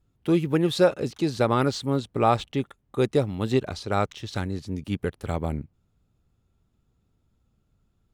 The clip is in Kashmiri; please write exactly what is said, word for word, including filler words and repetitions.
تُہۍ ؤنِو سا أزکِس زمانس منٛز پلاسٹک کۭتیاہ مُضر اثرات چھِ سانہِ زندگی پٮ۪ٹھ تراوان۔